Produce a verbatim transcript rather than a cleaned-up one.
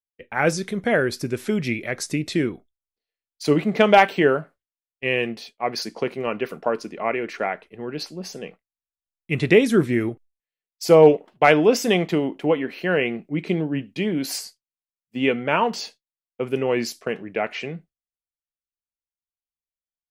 as it compares to the Fuji X T two. So we can come back here and obviously clicking on different parts of the audio track, and we're just listening. In today's review, so by listening to, to what you're hearing, we can reduce the amount of the noise print reduction